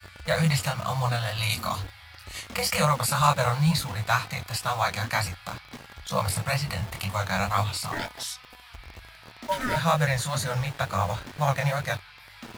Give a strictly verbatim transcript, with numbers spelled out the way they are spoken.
ja yhdistelmä on monelle liikaa. Keski-Euroopassa Haber on niin suuri tähti, että sitä on vaikea käsittää. Suomessa presidenttikin voi käydä rauhassa olemassa. Ja Haberin suosion mittakaava valkeni oikein